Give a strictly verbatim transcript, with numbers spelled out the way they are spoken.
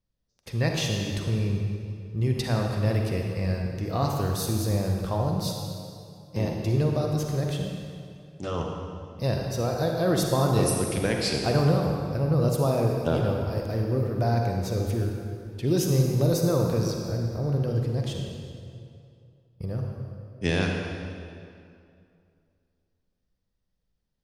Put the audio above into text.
connection between Newtown, Connecticut and the author, Suzanne Collins. And do you know about this connection? No. Yeah, so I, I responded. What's the connection? I don't know. I don't know. That's why I, no. you know, I, I wrote her back. And so if you're if you're listening, let us know, because I, I want to know the connection. You know? Yeah.